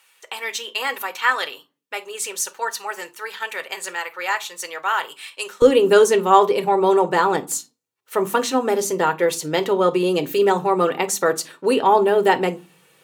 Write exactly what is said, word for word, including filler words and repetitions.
energy and vitality. Magnesium supports more than three hundred enzymatic reactions in your body, including those involved in hormonal balance. From functional medicine doctors to mental well-being and female hormone experts, we all know that magnesium